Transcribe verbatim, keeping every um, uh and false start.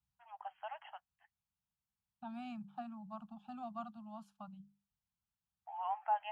مكسرات حط. تمام، حلو برضو، حلوة برضو الوصفة دي. وأقوم بقى